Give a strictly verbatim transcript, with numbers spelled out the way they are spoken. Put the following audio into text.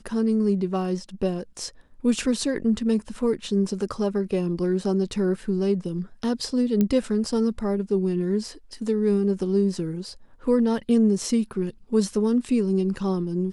cunningly devised bets, which were certain to make the fortunes of the clever gamblers on the turf who laid them. Absolute indifference on the part of the winners to the ruin of the losers, who were not in the secret, was the one feeling in common